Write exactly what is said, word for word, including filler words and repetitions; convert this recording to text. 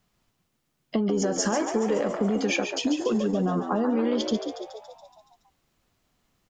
In dieser Zeit wurde er politisch aktiv und übernahm allmählich die